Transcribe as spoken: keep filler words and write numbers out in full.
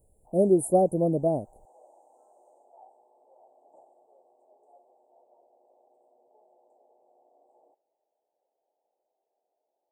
Andrews slapped him on the back.